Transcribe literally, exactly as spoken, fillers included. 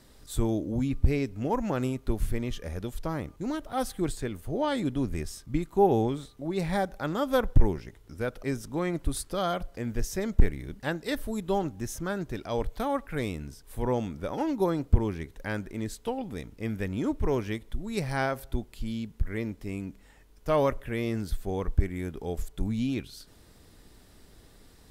So we paid more money to finish ahead of time. You might ask yourself, why you do this? Because we had another project that is going to start in the same period, and if we don't dismantle our tower cranes from the ongoing project and install them in the new project, we have to keep renting tower cranes for a period of two years.